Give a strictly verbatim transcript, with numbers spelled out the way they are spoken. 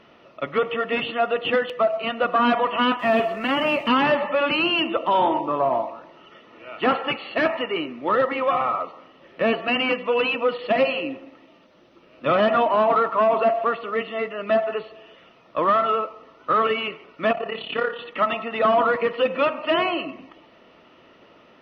a good tradition of the church, but in the Bible time, as many as believed on the Lord. Yeah. Just accepted Him wherever He was. As many as believed was saved. They had no altar calls. That first originated in the Methodist, around the early Methodist church coming to the altar. It's a good thing.